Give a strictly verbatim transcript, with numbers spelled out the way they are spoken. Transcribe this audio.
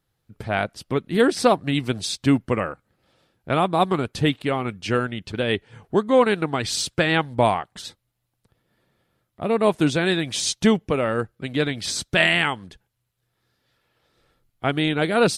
Pats. But here's something even stupider. And I'm, I'm going to take you on a journey today. We're going into my spam box. I don't know if there's anything stupider than getting spammed. I mean, I got to